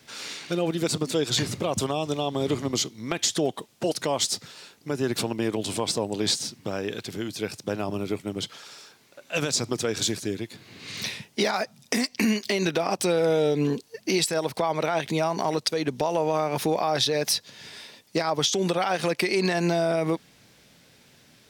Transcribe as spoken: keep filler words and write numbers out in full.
En over die wedstrijd met twee gezichten praten we na. De naam en rugnummers Matchtalk podcast. Met Erik van der Meer, onze vaste analist bij R T V Utrecht. Bij naam en rugnummers. Een wedstrijd met twee gezichten, Erik. Ja, inderdaad. De uh, eerste helft kwamen er eigenlijk niet aan. Alle twee de ballen waren voor A Z. Ja, we stonden er eigenlijk in en uh, we